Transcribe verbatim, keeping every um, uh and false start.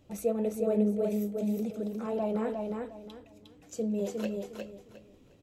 Obviously, I'm going to go in with the liquid eyeliner to make